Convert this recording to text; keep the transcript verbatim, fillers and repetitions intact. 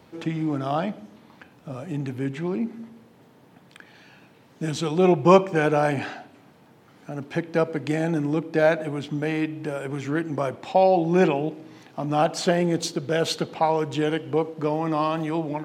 to you and I uh, individually. There's a little book that I kind of picked up again and looked at. It was made, uh, it was written by Paul Little. I'm not saying it's the best apologetic book going on. You'll want